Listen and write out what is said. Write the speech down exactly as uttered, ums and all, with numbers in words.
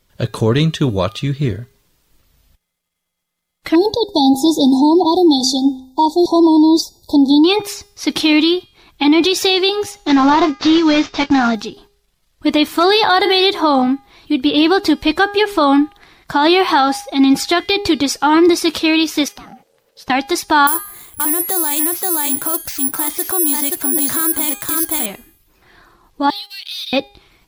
according to what you hear. Current advances in home automation offer homeowners convenience, security, energy savings, and a lot of gee-whiz technology. With a fully automated home, you'd be able to pick up your phone, call your house, and instruct it to disarm the security system, start the spa, turn up the lights, turn up the light, and coax in classical music classical from the music compact, compact disc player. While you were at it,